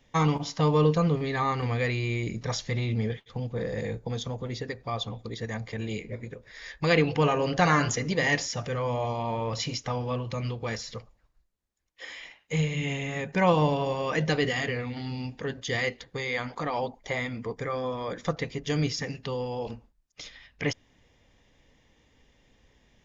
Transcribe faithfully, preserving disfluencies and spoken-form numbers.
Milano, stavo valutando Milano, magari trasferirmi, perché comunque come sono fuori sede qua, sono fuori sede anche lì, capito? Magari un po' la lontananza è diversa, però sì, stavo valutando questo. Eh, però è da vedere, è un progetto, poi ancora ho tempo, però il fatto è che già mi sento